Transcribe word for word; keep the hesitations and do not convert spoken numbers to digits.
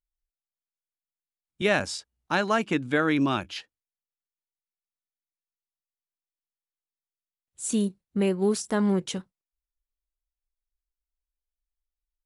Yes, I like it very much. Sí, me gusta mucho.